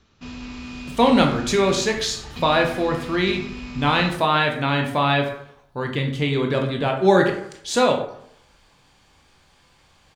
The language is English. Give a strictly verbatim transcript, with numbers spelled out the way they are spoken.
Phone number two oh six, five four three, nine five nine five, or again, K U O W dot org. So,